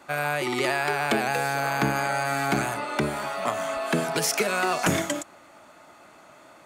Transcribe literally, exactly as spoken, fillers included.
Uh, yeah. Uh, let's go.